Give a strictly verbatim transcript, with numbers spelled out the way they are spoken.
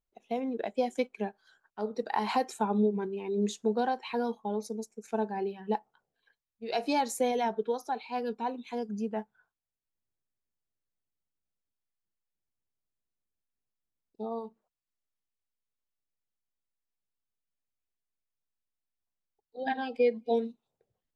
الافلام اللي يبقى فيها فكره او تبقى هادفه عموما، يعني مش مجرد حاجه وخلاص الناس تتفرج عليها، لا، بيبقى فيها رساله، بتوصل حاجه، بتعلم حاجه جديده. اه. وانا جدا.